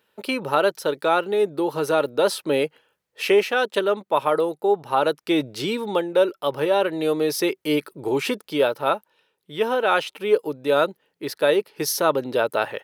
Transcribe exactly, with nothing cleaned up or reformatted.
हालाँकि भारत सरकार ने दो हजार दस में शेषाचलम पहाड़ों को भारत के जीवमंडल अभयारण्यों में से एक घोषित किया था, यह राष्ट्रीय उद्यान इसका एक हिस्सा बन जाता है।